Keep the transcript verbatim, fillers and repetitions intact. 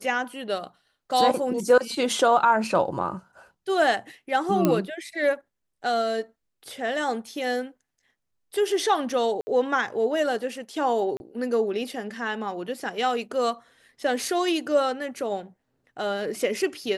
家具的高峰期，你就去收二手吗？对，然后我嗯就是呃前两天，就是上周我买我为了就是跳那个武力全开嘛，我就想要一个想收一个那种呃显示屏